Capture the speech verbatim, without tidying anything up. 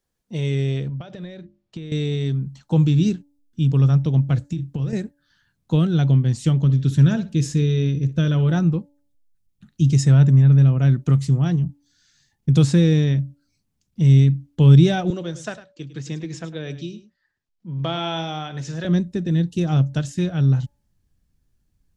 eh, va a tener que convivir y por lo tanto compartir poder con la convención constitucional que se está elaborando y que se va a terminar de elaborar el próximo año. Entonces, eh, podría uno pensar que el presidente que salga de aquí va necesariamente tener que adaptarse a las